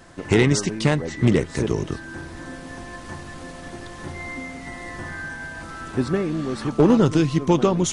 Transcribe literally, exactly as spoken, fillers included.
Helenistik kent Milet'te doğdu. Onun adı Hippodamus